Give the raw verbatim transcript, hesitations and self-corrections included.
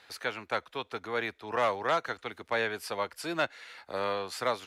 Скажем так, кто-то говорит «ура, ура», как только появится вакцина, сразу